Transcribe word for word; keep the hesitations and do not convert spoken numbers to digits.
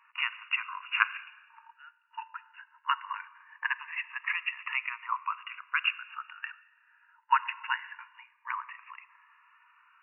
Again, general traffic, Horton, Hawkins, Ludlow, and if the trenches taken and held by the different regiments under them, one can place only relatively.